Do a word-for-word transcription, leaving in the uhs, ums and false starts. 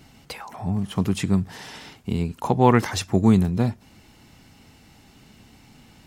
같아요. 어, 저도 지금 이 커버를 다시 보고 있는데